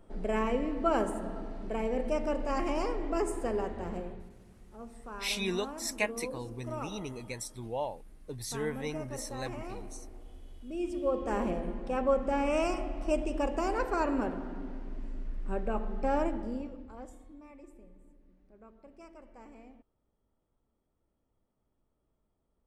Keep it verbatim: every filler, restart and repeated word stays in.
Drive बस, driver क्या करता है? बस चलाता है। She looked skeptical when leaning against the wall, observing the celebrities. बीज बोता है, क्या बोता है? खेती करता है ना farmer. A doctor give us medicines, तो डॉक्टर क्या करता है?